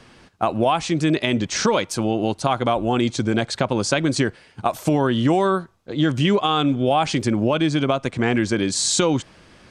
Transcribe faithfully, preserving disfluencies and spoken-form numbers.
uh, Washington and Detroit. So we'll, we'll talk about one each of the next couple of segments here. Uh, for your your view on Washington, what is it about the Commanders that is so